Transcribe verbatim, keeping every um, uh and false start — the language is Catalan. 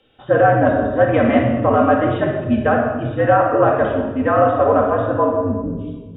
Serà necessàriament de la mateixa activitat i serà la que sortirà a la segona fase del concurs.